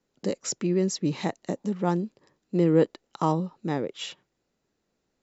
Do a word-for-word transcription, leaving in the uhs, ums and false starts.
the experience we had at the run mirrored our marriage